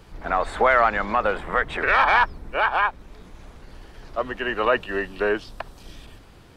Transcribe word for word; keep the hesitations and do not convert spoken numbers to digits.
And I'll swear on your mother's virtue. I'm beginning to like you, Ingles.